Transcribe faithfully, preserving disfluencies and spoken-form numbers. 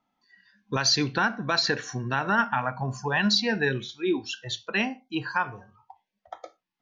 La ciutat va ser fundada a la confluència dels rius Spree i Havel.